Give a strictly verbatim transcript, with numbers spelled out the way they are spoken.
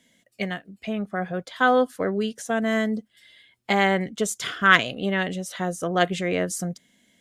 in a, paying for a hotel for weeks on end, and just time, you know, it just has the luxury of some